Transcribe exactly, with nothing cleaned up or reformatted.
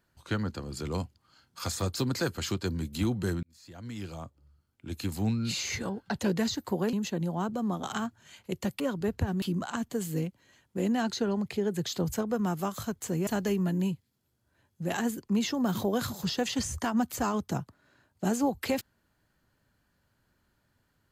מוקמת, אבל זה לא. חסרת תשומת לב, פשוט הם הגיעו בנסיעה מהירה, לכיוון... שו, אתה יודע שקורה לי שאני רואה במראה את הכלי הרבה פעמים כמעט הזה, ואין נהג שלא מכיר את זה, כשאתה עוצר במעבר חצייה, צד הימני, ואז מישהו מאחוריך חושב שסתם עצרת, ואז הוא עוקף,